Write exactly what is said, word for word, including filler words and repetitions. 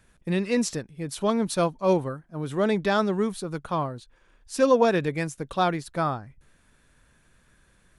In an instant he had swung himself over and was running down the roofs of the cars, silhouetted against the cloudy sky.